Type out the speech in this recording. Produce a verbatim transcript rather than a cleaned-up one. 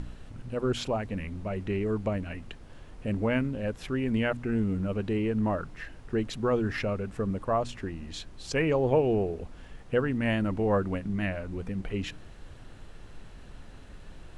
never slackening by day or by night. And when, at three in the afternoon of a day in March, Drake's brothers shouted from the cross trees, "Sail ho!" every man aboard went mad with impatience.